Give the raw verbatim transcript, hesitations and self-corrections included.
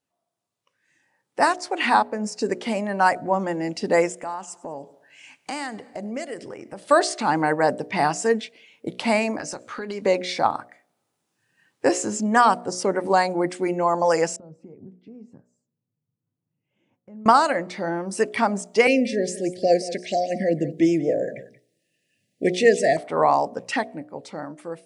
That's what happens to the Canaanite woman in today's gospel. And admittedly, the first time I read the passage, it came as a pretty big shock. This is not the sort of language we normally associate with Jesus. In modern terms, it comes dangerously close to calling her the B word, which is, after all, the technical term for a